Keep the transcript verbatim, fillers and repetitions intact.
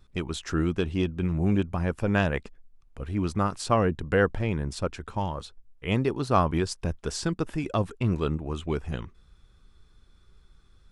It was true that he had been wounded by a fanatic, but he was not sorry to bear pain in such a cause, and it was obvious that the sympathy of England was with him.